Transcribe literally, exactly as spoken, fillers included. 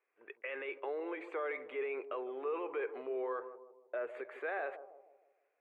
And they only started getting a little bit more uh, success